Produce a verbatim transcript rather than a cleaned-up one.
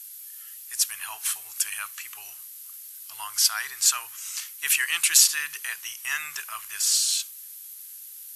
it's been helpful to have people alongside. And so if you're interested, at the end of this